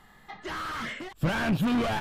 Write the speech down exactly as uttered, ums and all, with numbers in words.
France